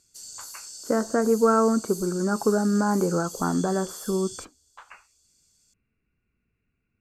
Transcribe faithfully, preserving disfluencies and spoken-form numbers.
Kyasalibwawo nti buli lunaku lwa Mmande lwa kwambala ssuuti.